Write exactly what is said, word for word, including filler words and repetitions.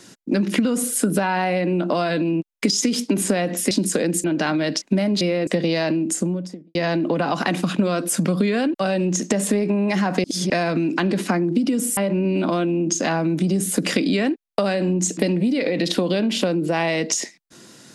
im Fluss zu sein und Geschichten zu erzählen, zu inspirieren und damit Menschen inspirieren, zu motivieren oder auch einfach nur zu berühren. Und deswegen habe ich ähm, angefangen, Videos zu schneiden und ähm, Videos zu kreieren und bin Videoeditorin schon seit